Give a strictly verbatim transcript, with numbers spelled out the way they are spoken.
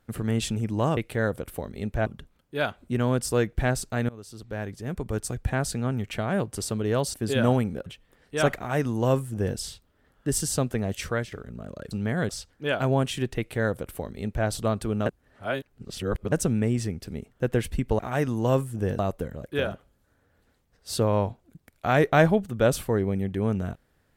information, he'd love to take care of it for me and pass. Yeah. You know, it's like pass. I know this is a bad example, but it's like passing on your child to somebody else is yeah. knowing that. Yeah. It's like, I love this. This is something I treasure in my life. In marriage, yeah. I want you to take care of it for me and pass it on to another. Right. But that's amazing to me that there's people, I love this out there like yeah. that. So I, I hope the best for you when you're doing that.